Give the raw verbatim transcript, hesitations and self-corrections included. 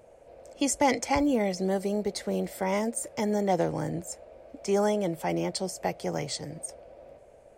He spent ten years moving between France and the Netherlands, dealing in financial speculations.